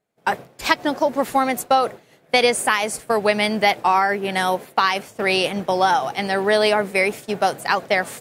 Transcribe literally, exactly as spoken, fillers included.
a technical performance boat that is sized for women that are, you know, five three and below. And there really are very few boats out there